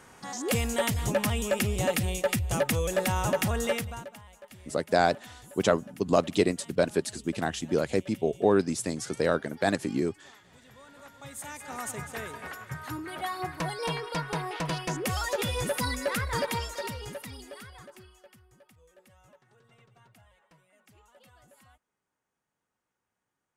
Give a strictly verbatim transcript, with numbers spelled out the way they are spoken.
like that, which I would love to get into the benefits, because we can actually be like, hey, people, order these things because they are going to benefit you.